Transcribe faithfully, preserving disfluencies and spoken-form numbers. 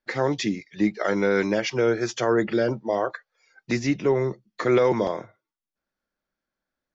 County liegt eine National Historic Landmark, die Siedlung Coloma.